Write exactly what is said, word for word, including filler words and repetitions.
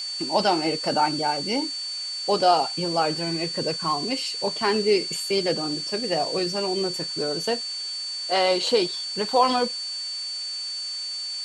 O da Amerika'dan geldi. O da yıllardır Amerika'da kalmış. O kendi isteğiyle döndü tabii de. O yüzden onunla takılıyoruz hep. Ee, şey, Reformer